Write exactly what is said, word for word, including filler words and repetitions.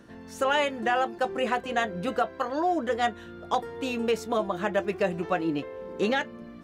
selain dalam keprihatinan juga perlu dengan optimisme menghadapi kehidupan ini. Ingat,